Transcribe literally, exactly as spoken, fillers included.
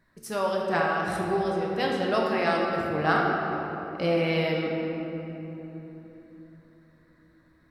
ליצור את החיבור הזה יותר, זה לא קיים בכולם.